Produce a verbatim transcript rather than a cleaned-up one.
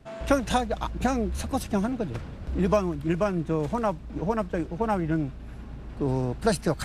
그냥 다 그냥 섞어서 그냥 하는 거죠. 일반 일반 저 혼합 혼합적 혼합 이런 그 플라스틱